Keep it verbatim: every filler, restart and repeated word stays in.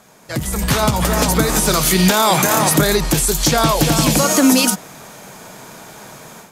Jak jsem král, sprejte se na finál, sprejte se čau. Život mi